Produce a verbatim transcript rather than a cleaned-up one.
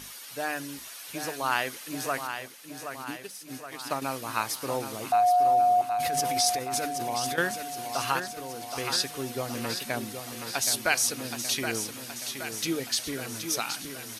then he's alive, and he's like, he's like, he's like, your son out of the hospital, right? Hospital, because if he stays any longer, the hospital is basically going to make him a specimen to do experiments on.